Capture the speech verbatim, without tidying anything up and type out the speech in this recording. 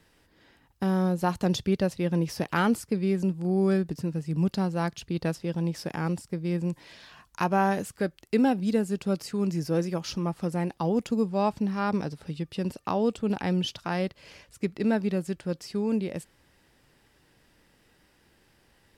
Äh, sagt dann später, es wäre nicht so ernst gewesen wohl, beziehungsweise die Mutter sagt später, es wäre nicht so ernst gewesen. Aber es gibt immer wieder Situationen, sie soll sich auch schon mal vor sein Auto geworfen haben, also vor Jüppchens Auto in einem Streit. Es gibt immer wieder Situationen, die es